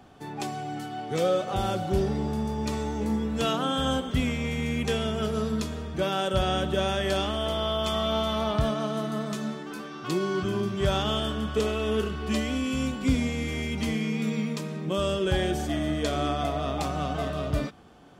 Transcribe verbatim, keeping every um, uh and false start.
Keagungan di negara jaya, gunung yang tertinggi di Malaysia.